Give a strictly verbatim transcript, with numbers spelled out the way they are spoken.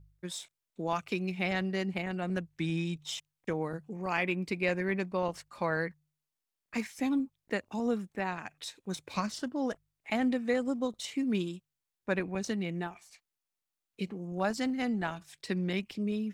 walking hand in hand on the beach or riding together in a golf cart. I found that all of that was possible and available to me, but it wasn't enough. It wasn't enough to make me